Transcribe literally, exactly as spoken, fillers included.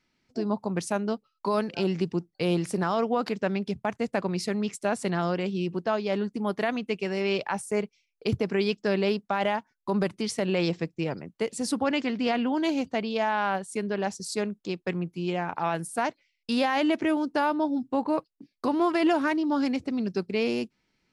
Estuvimos conversando con el, diput- el senador Walker también, que es parte de esta comisión mixta, senadores y diputados, ya el último trámite que debe hacer este proyecto de ley para convertirse en ley efectivamente. Se supone que el día lunes estaría siendo la sesión que permitiría avanzar, y a él le preguntábamos un poco cómo ve los ánimos en este minuto. ¿Cree